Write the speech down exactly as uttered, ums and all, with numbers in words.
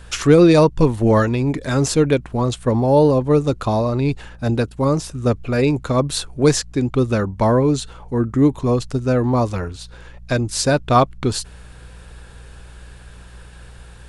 Shrill yelp of warning answered at once from all over the colony, and at once the playing cubs whisked into their burrows or drew close to their mothers, and set up to